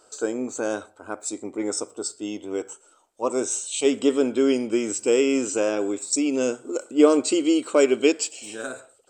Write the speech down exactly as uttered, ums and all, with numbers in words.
Things, uh, perhaps you can bring us up to speed with what is Shay Given doing these days. Uh, we've seen uh, you on T V quite a bit. Yeah.